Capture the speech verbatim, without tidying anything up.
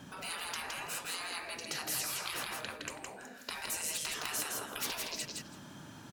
Meditation erfolgt nur, damit Sie sich